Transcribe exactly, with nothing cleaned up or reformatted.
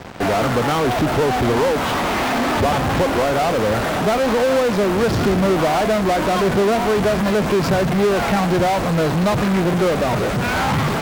Got him, but now he's too close to the ropes. Got him foot right out of there. That is always a risky move. I don't like that. If the referee doesn't lift his head, you are counted out, and there's nothing you can do about it.